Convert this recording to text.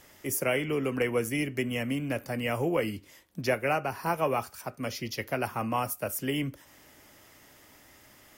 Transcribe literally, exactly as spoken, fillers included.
اسرائیل لومړی وزیر بنیامین نتنیاهو وایي جګړه به هغه وخت ختم شي چې کله حماس تسلیم